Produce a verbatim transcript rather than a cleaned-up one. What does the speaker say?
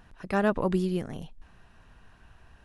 I got up obediently.